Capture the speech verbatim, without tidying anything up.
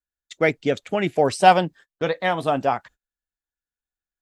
Great gifts twenty-four seven. Go to Amazon dot com.